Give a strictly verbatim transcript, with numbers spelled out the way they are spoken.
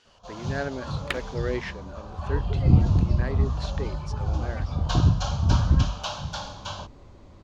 The unanimous declaration of the thirteenth United States of America.